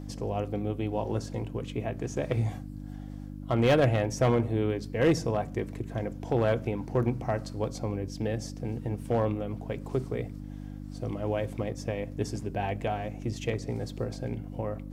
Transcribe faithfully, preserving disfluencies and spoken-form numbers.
a lot of the movie while listening to what she had to say. On the other hand, someone who is very selective could kind of pull out the important parts of what someone has missed and inform them quite quickly. So my wife might say, this is the bad guy, he's chasing this person, or